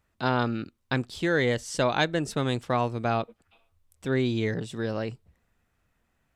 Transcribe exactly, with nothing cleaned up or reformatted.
Um, I'm curious. So I've been swimming for all of about three years, really.